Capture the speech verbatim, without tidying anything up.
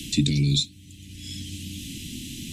dollars.